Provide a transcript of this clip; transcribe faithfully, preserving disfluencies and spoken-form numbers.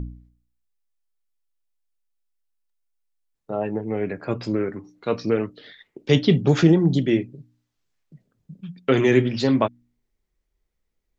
Aynen öyle. Katılıyorum. Katılıyorum. Peki bu film gibi önerebileceğin